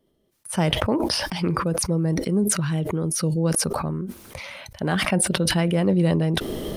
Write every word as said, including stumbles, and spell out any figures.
Zeitpunkt, einen kurzen Moment innezuhalten und zur Ruhe zu kommen. Danach kannst du total gerne wieder in dein